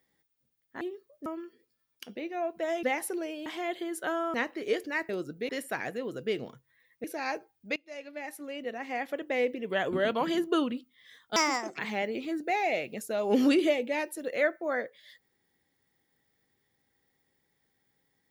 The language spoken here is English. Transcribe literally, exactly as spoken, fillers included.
I, um, a big old thing. Vaseline. I had his, um, not the, it's not, it was a big, this size. It was a big one. This size, big thing of Vaseline that I had for the baby to rub, rub on his booty. Um, I had it in his bag. And so when we had got to the airport,